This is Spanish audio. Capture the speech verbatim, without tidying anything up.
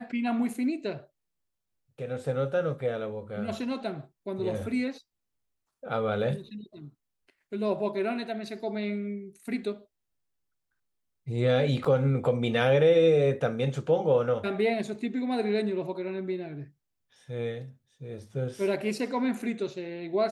espinas muy finitas. ¿Que no se notan o que a la boca? No se notan. Cuando yeah. los fríes. Ah, vale. No se notan. Los boquerones también se comen fritos. Yeah. Y con, con vinagre también, supongo, ¿o no? También, eso es típico madrileño, los boquerones en vinagre. Sí, sí, esto es... Pero aquí se comen fritos, eh, igual